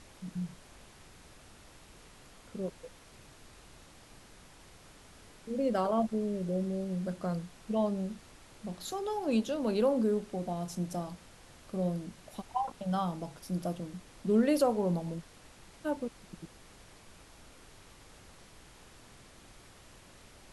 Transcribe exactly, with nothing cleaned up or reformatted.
음. 그러게. 우리나라도 너무 약간 그런 막 수능 위주 뭐 이런 교육보다 진짜 그런 과학이나 막 진짜 좀 논리적으로 막 뭔가 해볼